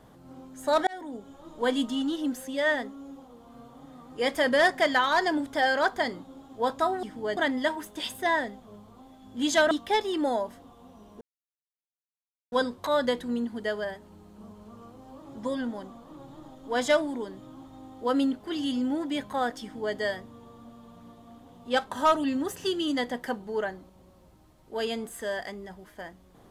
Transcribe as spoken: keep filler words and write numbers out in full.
صبروا ولدينهم صيان. يتباكى العالم تارة وطوه ودورا له استحسان، لجرى كريموف والقادة منه دوان. ظلم وجور ومن كل الموبقات هو دان، يقهر المسلمين تكبرا وينسى أنه فان.